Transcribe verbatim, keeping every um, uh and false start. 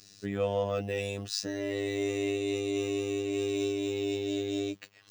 for your name's sake.